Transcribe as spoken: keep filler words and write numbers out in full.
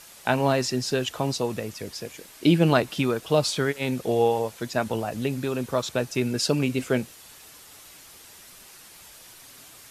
analyzing Search Console data, et cetera. Even like keyword clustering or, for example, like link building prospecting. There's so many different